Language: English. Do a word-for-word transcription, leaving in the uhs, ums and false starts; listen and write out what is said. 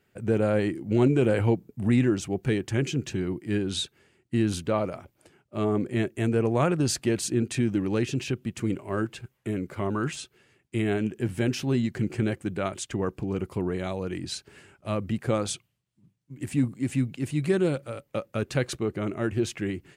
that I one that I hope readers will pay attention to is is Dada, um, and, and that a lot of this gets into the relationship between art and commerce, and eventually you can connect the dots to our political realities, uh, because if you if you if you get a, a, a textbook on art history